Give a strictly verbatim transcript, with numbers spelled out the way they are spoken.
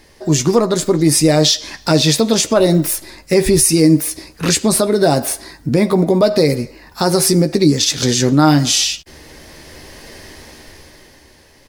Os governadores provinciais, a gestão transparente, eficiente e responsabilidade, bem como combater as assimetrias regionais.